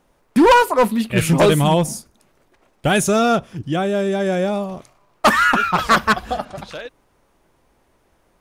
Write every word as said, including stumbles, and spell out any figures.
Du hast auf mich geschossen. Er ist hinter dem Haus. Da ist er. Ja, ja, ja, ja, ja. Scheiße.